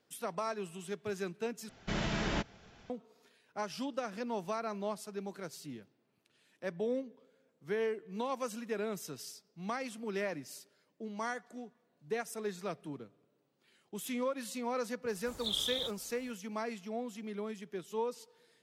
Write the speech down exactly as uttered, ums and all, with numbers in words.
Os trabalhos dos representantes ajuda a renovar a nossa democracia. É bom ver novas lideranças, mais mulheres, um marco dessa legislatura. Os senhores e senhoras representam anseios de mais de onze milhões de pessoas